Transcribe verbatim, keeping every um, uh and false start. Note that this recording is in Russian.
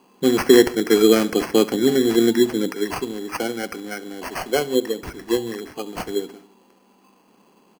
Мы настоятельно призываем посла Тамина незамедлительно провести неофициальное пленарное заседание для обсуждения реформы Совета.